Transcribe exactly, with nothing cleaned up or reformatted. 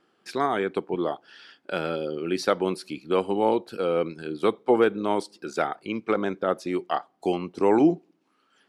Je to podľa e, Lisabonských dohôd e, zodpovednosť za implementáciu a kontrolu